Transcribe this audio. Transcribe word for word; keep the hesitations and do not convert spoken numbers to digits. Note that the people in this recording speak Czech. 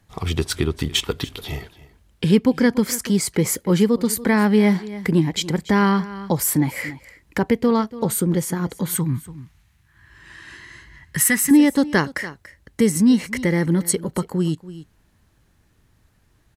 A vždycky do té čtvrtý knihy. Hippokratovský spis o životosprávě, kniha čtvrtá, o snech. Kapitola osmdesát osm. Se sny je to tak. Ty z nich, které v noci opakují